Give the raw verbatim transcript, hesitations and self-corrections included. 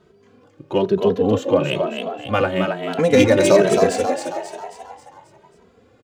kun oltiin tultu uskoon, niin mä lähdin. Mikä ikäinen sä olit?